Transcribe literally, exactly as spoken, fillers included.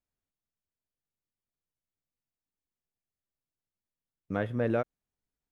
Mas melhor.